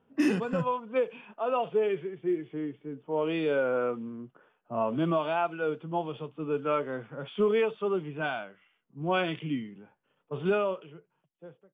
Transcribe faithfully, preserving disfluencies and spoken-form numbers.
Bon, alors, c'est, c'est, c'est, c'est, c'est une soirée euh, euh, mémorable. Tout le monde va sortir de là avec un, un sourire sur le visage. Moi inclus. Là. Parce que là, je,